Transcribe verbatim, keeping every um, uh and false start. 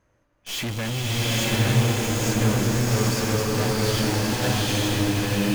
She then